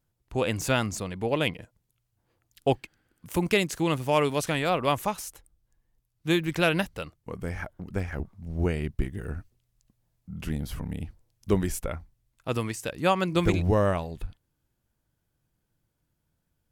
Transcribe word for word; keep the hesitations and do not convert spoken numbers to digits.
på en Svensson i Borlänge. Och funkar inte skolan för Faro, vad ska han göra? Då är han fast. Du blir klarinetten. Well, they, ha- they have way bigger dreams for me. De visste. Ja, de visste. Ja, men de The vill... world.